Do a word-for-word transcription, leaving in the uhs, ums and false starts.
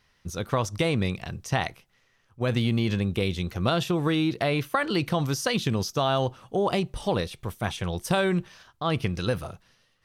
across gaming and tech. Whether you need an engaging commercial read, a friendly conversational style, or a polished professional tone, I can deliver.